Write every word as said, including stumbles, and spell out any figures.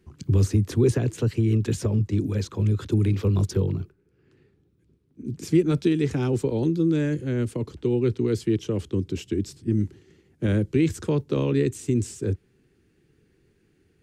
Was sind zusätzliche interessante U S-Konjunkturinformationen? Es wird natürlich auch von anderen äh, Faktoren die U S-Wirtschaft unterstützt. Im äh, Berichtsquartal jetzt sind es äh,